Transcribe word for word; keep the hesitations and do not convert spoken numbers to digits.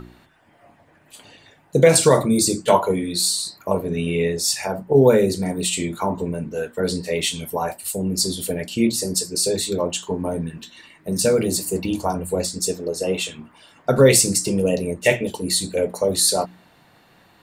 The best rock music docus over the years have always managed to complement the presentation of live performances with an acute sense of the sociological moment, and so it is with the decline of Western civilization, a bracing, stimulating and technically superb close-up